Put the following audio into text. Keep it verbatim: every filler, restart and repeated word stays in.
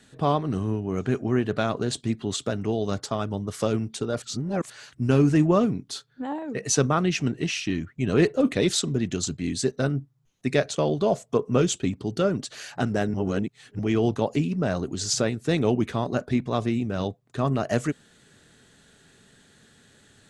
department who were a bit worried about this. People spend all their time on the phone to their no, no, they won't. No, it's a management issue. You know, it, okay, if somebody does abuse it, then they get told off, but most people don't. And then when we all got email, it was the same thing. Oh, we can't let people have email. Can't let every